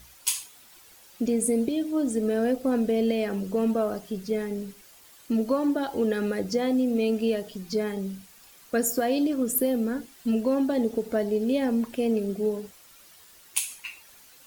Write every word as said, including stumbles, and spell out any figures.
Ndizi mbivu zimewekwa mbele ya mgomba wa kijani. Mgomba una majani mengi ya kijani. Waswahili husema, mgomba ni kupalilia mke ni nguo.